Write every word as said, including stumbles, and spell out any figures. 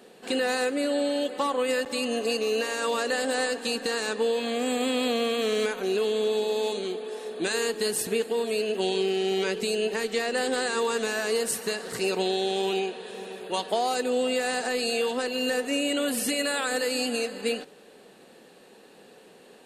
من قرية إلا ولها كتاب معلوم ما تسبق من أمة أجلها وما يستأخرون وقالوا يا أيها الذي نزل عليه الذكر